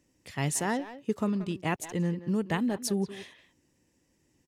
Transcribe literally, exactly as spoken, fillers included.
Kreissaal, hier kommen die ÄrztInnen nur dann dazu,